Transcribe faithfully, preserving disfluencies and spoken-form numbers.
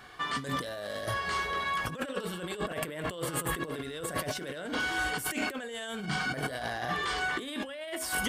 Compártelo con sus amigos para que vean todos esos tipos de videos. Acá Chiverón, Stick Camaleón, ¿verdad? Y pues